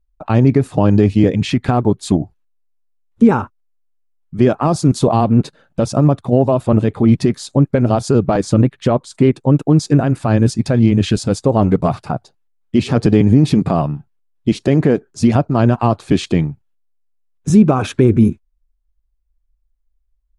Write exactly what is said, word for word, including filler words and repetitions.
Einige Freunde hier in Chicago zu. Ja. Wir aßen zu Abend, das an Matt Grover von Requitix und Ben Russell bei Sonic Jobs geht und uns in ein feines italienisches Restaurant gebracht hat. Ich hatte den Hühnchenparm. Ich denke, sie hat meine Art Fischding. Sie Barsch Baby.